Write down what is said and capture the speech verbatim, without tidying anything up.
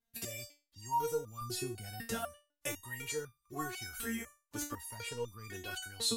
Day, you're the ones who get it done. At Grainger, we're here for you with professional-grade industrial support.